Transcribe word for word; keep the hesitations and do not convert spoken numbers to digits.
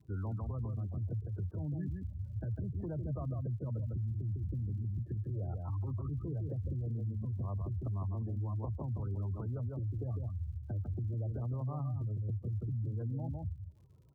de l'emploi dans un contexte tendu, puisque la plupart des secteurs d'activité ont des difficultés à recruter la personnel médical sera pris comme un rendez-vous important pour les employeurs qui espèrent accéder à la perle rare avec ce type d'événement.